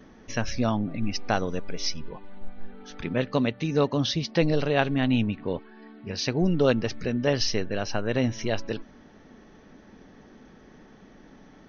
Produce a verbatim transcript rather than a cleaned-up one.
en estado depresivo. Su primer cometido consiste en el rearme anímico y el segundo en desprenderse de las adherencias del